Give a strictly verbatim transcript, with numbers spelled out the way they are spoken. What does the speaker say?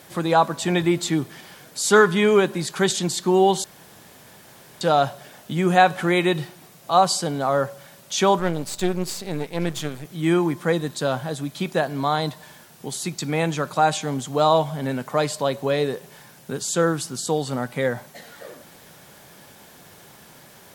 for the opportunity to serve you at these Christian schools. Uh, you have created us and our children and students in the image of you. We pray that uh, as we keep that in mind, we'll seek to manage our classrooms well and in a Christ-like way that, that serves the souls in our care.